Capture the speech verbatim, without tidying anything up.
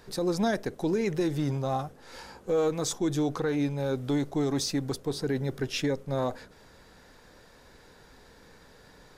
Але знаєте, коли йде війна на сході України, до якої Росія безпосередньо причетна,